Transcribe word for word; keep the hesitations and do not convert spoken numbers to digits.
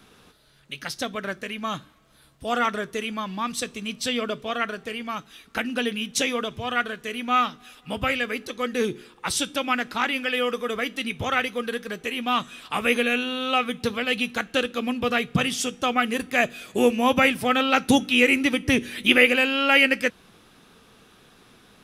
நீ கஷ்டப்படுற தெரியுமா, போராடுற தெரியுமா, மாம்சத்தின் இச்சையோட போராடுற தெரியுமா, கண்களின் இச்சையோட போராடுற தெரியுமா, மொபைலை வைத்துக்கொண்டு அசுத்தமான காரியங்களோடு கூட வைத்து நீ போராடி கொண்டு இருக்கிற தெரியுமா? அவைகள் எல்லாம் விட்டு விலகி கர்த்தருக்கு முன்பதாய் பரிசுத்தமாய் நிற்க ஓ மொபைல் போன் எல்லாம் தூக்கி எறிந்து விட்டு இவைகள் எல்லாம் எனக்கு